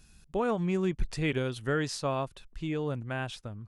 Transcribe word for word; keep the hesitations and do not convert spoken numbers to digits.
Boil mealy potatoes very soft, peel and mash them.